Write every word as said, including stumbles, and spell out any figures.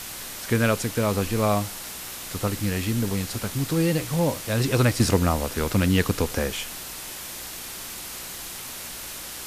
z generace, která zažila totalitní režim nebo něco, tak mu to je, jako, já, já to nechci srovnávat, jo, to není jako to též.